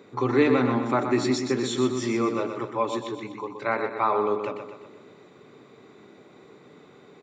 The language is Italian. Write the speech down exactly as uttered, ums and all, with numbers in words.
Occorreva non far desistere suo zio dal proposito di incontrare Paolo Tab-